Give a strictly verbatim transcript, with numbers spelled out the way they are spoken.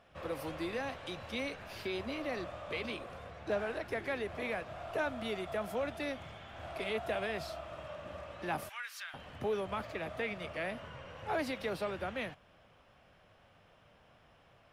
profundidad y que genera el peligro. La verdad que acá le pega tan bien y tan fuerte que esta vez la fuerza pudo más que la técnica, ¿eh? A veces hay que usarlo también.